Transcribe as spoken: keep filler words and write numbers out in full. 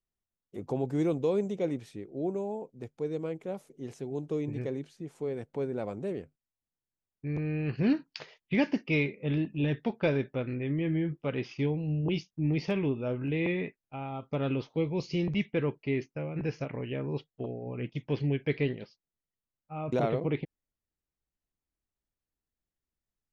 Eh, como que hubieron dos Indicalipsis, uno después de Minecraft y el segundo Ujú. Indicalipsis fue después de la pandemia. Ujú. Fíjate que el- la época de pandemia a mí me pareció muy, muy saludable ah, para los juegos indie, pero que estaban desarrollados por equipos muy pequeños. Ah, porque, Claro. por